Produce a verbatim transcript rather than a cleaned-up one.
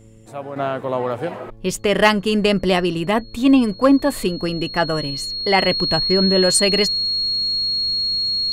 Esa buena colaboración. Este ranking de empleabilidad tiene en cuenta cinco indicadores: la reputación de los egresados,